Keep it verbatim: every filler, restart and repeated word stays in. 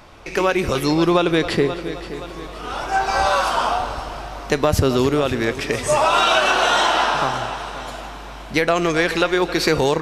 एक बारी हजूर वाल वेखे ते बस हजूर वाल वेखे, जेड़ा उन्होंने वेख लवे वो किसी होर